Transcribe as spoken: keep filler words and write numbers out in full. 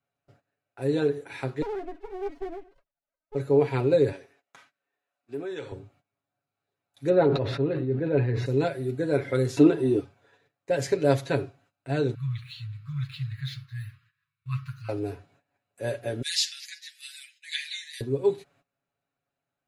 ayaa xaqi marka waxaan leeyahay lima yahow gadaan qabsana iyo gadaan haysana iyo gadaan xoreysana iyo taa iska dhaaftaan aada gobolkiina gobolkiina ka shaqeeya waa taqaanaa meesha aad ka timaadeen dhagaxleedahay waa og